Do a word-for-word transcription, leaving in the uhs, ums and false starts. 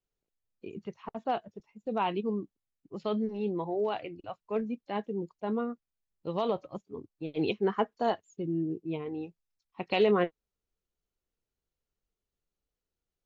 تتحسب تتحسب عليهم قصاد مين؟ ما هو الافكار دي بتاعت المجتمع غلط اصلا. يعني احنا حتى في ال... يعني هتكلم عن